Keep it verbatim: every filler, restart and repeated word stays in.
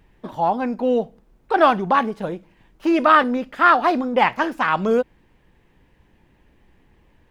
ขอเงินกูก็นอนอยู่บ้านเฉยๆที่บ้านมีข้าวให้มึงแดกทั้งสามมื้อ